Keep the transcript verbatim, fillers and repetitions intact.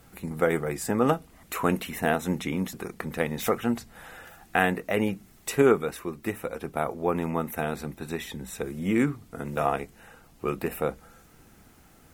looking very, very similar, twenty thousand genes that contain instructions, and any two of us will differ at about one in one thousand positions. So you and I will differ